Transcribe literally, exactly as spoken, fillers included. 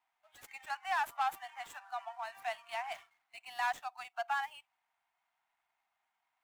जिसके चलते आसपास में दहशत का माहौल फैल गया है, लेकिन लाश का कोई पता नहीं